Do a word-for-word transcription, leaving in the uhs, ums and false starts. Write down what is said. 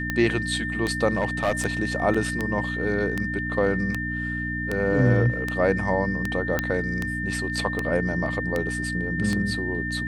Bärenzyklus dann auch tatsächlich alles nur noch äh, in Bitcoin äh, mhm. reinhauen und da gar keinen, nicht so Zockerei mehr machen, weil das ist mir ein bisschen mhm. zu, zu